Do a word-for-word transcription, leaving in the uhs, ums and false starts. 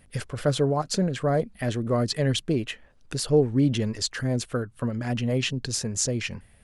If Professor Watson is right as regards inner speech, this whole region is transferred from imagination to sensation.